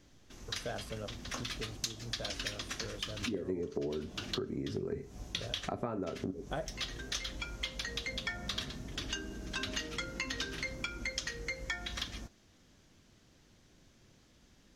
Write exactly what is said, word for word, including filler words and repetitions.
We're fast enough, keep things moving fast enough for us. Yeah, they get bored pretty easily. Yeah. I found that. I,